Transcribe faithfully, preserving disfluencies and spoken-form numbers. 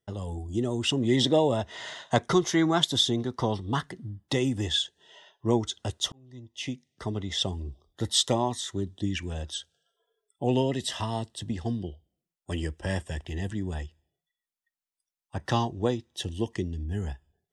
Hello. You know, some years ago, uh, a country and western singer called Mac Davis wrote a tongue-in-cheek comedy song that starts with these words: "Oh Lord, it's hard to be humble when you're perfect in every way. I can't wait to look in the mirror